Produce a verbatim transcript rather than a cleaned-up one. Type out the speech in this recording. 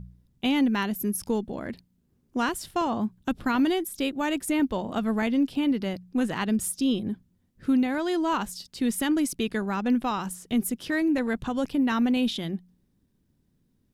and Madison School Board. Last fall, a prominent statewide example of a write-in candidate was Adam Steen, who narrowly lost to Assembly Speaker Robin Vos in securing the Republican nomination.